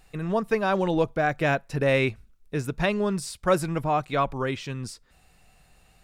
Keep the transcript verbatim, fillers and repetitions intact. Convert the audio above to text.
And one thing I want to look back at today is the Penguins' president of hockey operations